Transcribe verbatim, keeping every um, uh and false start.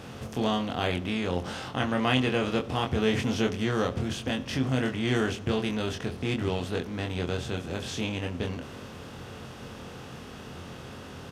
flung ideal. I'm reminded of the populations of Europe who spent two hundred years building those cathedrals that many of us have, have seen and been